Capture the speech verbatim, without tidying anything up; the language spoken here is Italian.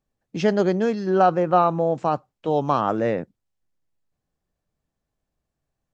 dicendo che noi l'avevamo fatto male.